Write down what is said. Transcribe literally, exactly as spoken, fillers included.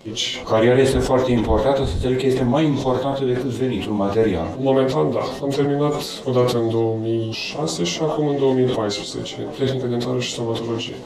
Deci, cariera este foarte importantă, să înțeleg că este mai importantă decât venitul material. Momentan, da. Am terminat odată în două mii șase și acum în două mii paisprezece, tehnică dentară și stomatologie.